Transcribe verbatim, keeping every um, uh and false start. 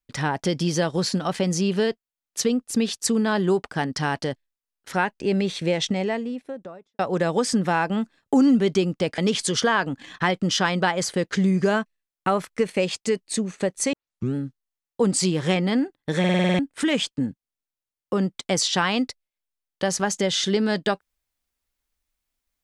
Resultate dieser Russenoffensive zwingt's mich zu ner Lobkantate. Fragt ihr mich, wer schneller liefe, Deutscher oder Russenwagen? Unbedingt der nicht zu schlagen, halten scheinbar es für klüger, auf Gefechte zu verzichten. Und sie rennen, rennen, flüchten. Und es scheint, dass was der schlimme Doktor